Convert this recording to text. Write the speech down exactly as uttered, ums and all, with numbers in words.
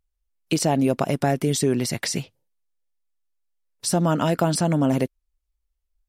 Isäni jopa epäiltiin syylliseksi. Samaan aikaan sanomalehdet